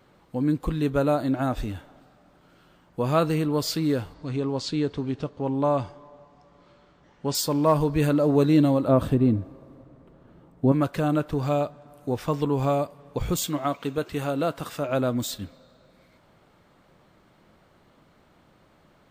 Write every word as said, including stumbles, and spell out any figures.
ومن كل بلاء عافية. وهذه الوصية وهي الوصية بتقوى الله وصى الله بها الأولين والآخرين، ومكانتها وفضلها وحسن عاقبتها لا تخفى على مسلم.